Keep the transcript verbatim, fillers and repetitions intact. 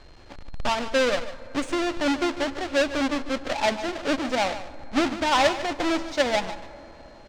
कौन्तेय, इसी कुंती पुत्र, हे कुंती पुत्र अर्जुन, उठ जाओ, युद्धाय कृत निश्चयः,